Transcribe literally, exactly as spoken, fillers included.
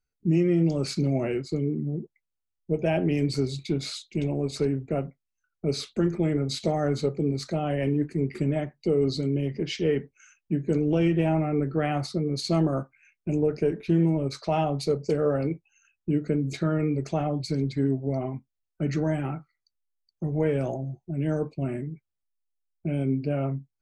meaningless noise. And what that means is just, you know, let's say you've got a sprinkling of stars up in the sky and you can connect those and make a shape. You can lay down on the grass in the summer and look at cumulus clouds up there, and you can turn the clouds into um, a giraffe, a whale, an airplane. And uh,